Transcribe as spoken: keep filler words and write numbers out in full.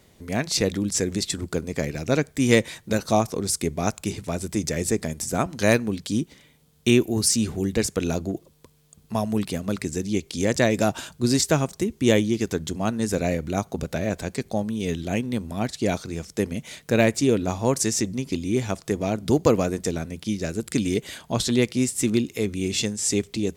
درمیان schedule service شروع کرنے کا ارادہ رکھتی ہے۔ درخواست اور اس کے بعد کے حفاظتی جائزے کا انتظام غیر ملکی اے او سی ہولڈرز پر لاگو معمول کے عمل کے ذریعے کیا جائے گا۔ گزشتہ ہفتے پی آئی اے کے ترجمان نے ذرائع ابلاغ کو بتایا تھا کہ قومی ایئر لائن نے مارچ کے آخری ہفتے میں کراچی اور لاہور سے سڈنی کے لیے ہفتے وار دو پروازیں چلانے کی اجازت کے لیے آسٹریلیا کی سول ایویشن سیفٹی